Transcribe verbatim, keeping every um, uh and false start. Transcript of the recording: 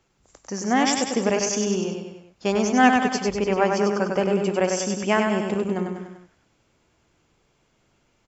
Ты знаешь, что ты в России? Я не знаю, кто тебя переводил, когда люди в России пьяные и трудно.